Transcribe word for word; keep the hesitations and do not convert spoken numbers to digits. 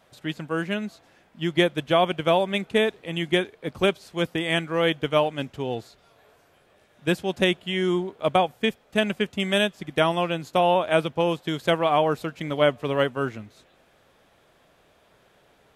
recent versions, you get the Java development kit and you get Eclipse with the Android development tools. This will take you about ten to fifteen minutes to download and install, as opposed to several hours searching the web for the right versions.